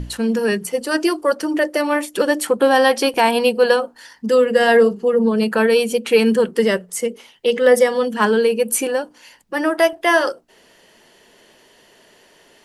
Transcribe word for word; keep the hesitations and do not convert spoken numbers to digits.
পছন্দ হয়েছে, যদিও প্রথমটাতে আমার ওদের ছোটবেলার যে কাহিনীগুলো, দুর্গা আর অপুর মনে করো এই যে ট্রেন ধরতে যাচ্ছে, এগুলো যেমন ভালো লেগেছিল। মানে ওটা একটা